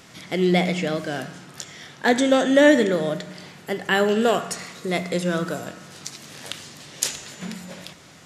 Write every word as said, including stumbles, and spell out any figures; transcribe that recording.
and let Israel go. I do not know the Lord, and I will not let Israel go.